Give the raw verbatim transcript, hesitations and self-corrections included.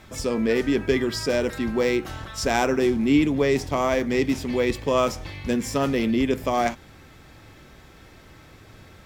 So maybe a bigger set if you wait. Saturday, need a waist high, maybe some waist plus. Then Sunday, need a thigh